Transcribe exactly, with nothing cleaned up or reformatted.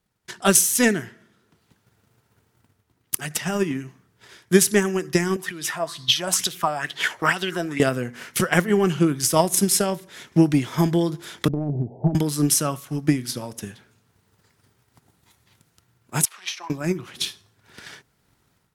a sinner. I tell you, this man went down to his house justified rather than the other. For everyone who exalts himself will be humbled, but the one who humbles himself will be exalted. That's pretty strong language.